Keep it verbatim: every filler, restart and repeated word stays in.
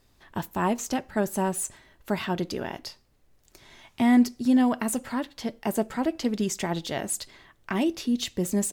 a five-step process for how to do it. And, you know, as a product, as a productivity strategist, I teach business